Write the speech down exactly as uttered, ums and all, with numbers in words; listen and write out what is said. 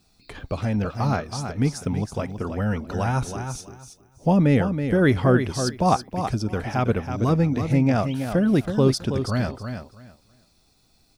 behind their eyes that makes them look like they're wearing glasses. Hua-mei are very hard to spot because of their habit of loving to hang out fairly close to the ground.